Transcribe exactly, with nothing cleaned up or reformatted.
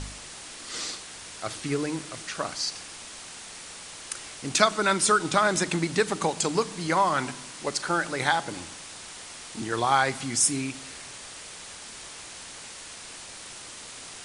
A feeling of trust. In tough and uncertain times, it can be difficult to look beyond what's currently happening. In your life, you see